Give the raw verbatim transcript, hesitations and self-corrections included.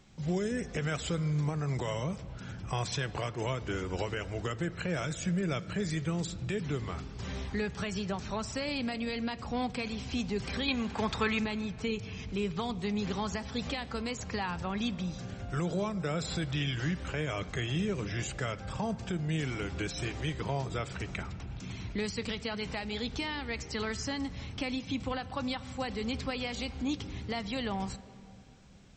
Avoué Emerson Mnangagwa, ancien bras droit de Robert Mugabe, prêt à assumer la présidence dès demain. Le président français Emmanuel Macron qualifie de crime contre l'humanité les ventes de migrants africains comme esclaves en Libye. Le Rwanda se dit lui prêt à accueillir jusqu'à trente mille de ces migrants africains. Le secrétaire d'État américain Rex Tillerson qualifie pour la première fois de nettoyage ethnique la violence